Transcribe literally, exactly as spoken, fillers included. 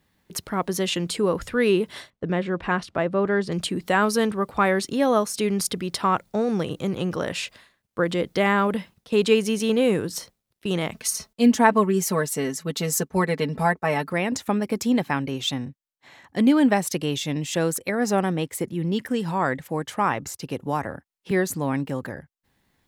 It's Proposition two oh three. The measure passed by voters in two thousand requires E L L students to be taught only in English. Bridget Dowd, K J Z Z News, Phoenix. In Tribal Resources, which is supported in part by a grant from the Katina Foundation. A new investigation shows Arizona makes it uniquely hard for tribes to get water. Here's Lauren Gilger.